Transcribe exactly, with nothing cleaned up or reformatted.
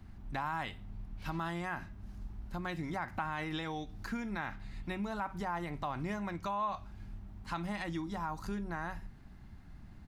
ได้ทำไมอ่ะทำไมถึงอยากตายเร็วขึ้นน่ะในเมื่อรับยาอย่างต่อเนื่องมันก็ทำให้อายุยาวขึ้นนะ